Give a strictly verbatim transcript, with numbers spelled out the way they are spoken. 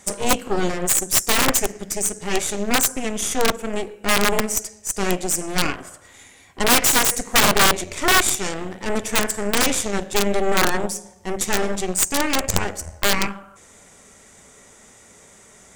equal and substantive participation must be ensured from the earliest stages in life. And access to quality education and the transformation of gender norms and challenging stereotypes are